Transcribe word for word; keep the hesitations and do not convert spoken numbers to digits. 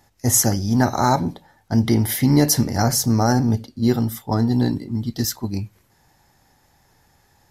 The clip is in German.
Es sei jener Abend, an dem Finja zum ersten Mal mit ihren Freundinnen in die Disco ging.